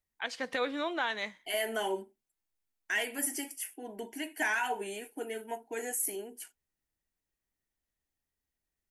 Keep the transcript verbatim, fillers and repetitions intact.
Acho que até hoje não dá, né? É, não. Aí você tinha que, tipo, duplicar o ícone, alguma coisa assim. Tipo,